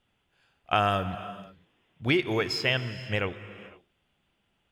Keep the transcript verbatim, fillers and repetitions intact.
Um, we, Sam made a